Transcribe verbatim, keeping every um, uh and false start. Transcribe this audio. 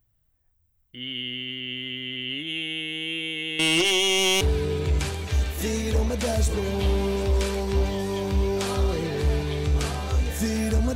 Feet on my dashboard. Feet on my